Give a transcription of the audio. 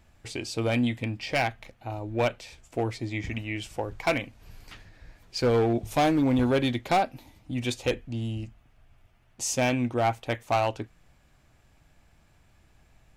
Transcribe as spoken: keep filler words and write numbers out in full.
forces. So then you can check uh, what forces you should use for cutting. So finally, when you're ready to cut, you just hit the send GraphTech file to